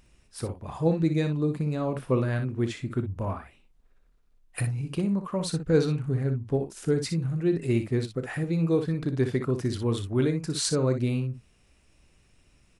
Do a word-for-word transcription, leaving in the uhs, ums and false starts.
So Pahom began looking out for land which he could buy. And he came across a peasant who had bought thirteen hundred acres, but having got into difficulties was willing to sell again.